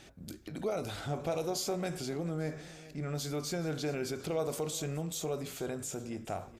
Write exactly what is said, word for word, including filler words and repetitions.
Guarda, paradossalmente, secondo me, in una situazione del genere si è trovata forse non solo la differenza di età,